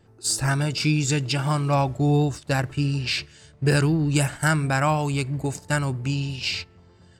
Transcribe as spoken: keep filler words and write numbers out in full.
همه چیز جهان را گفت در پیش، به روی هم برای گفتن و بیش.